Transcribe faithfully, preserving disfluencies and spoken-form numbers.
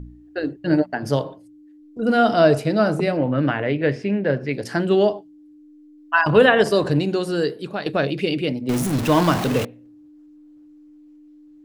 是是能够感受。就是呢，呃，前段时间我们买了一个新的这个餐桌，买回来的时候肯定都是一块一块、一片一片，你得自己装嘛，对不对？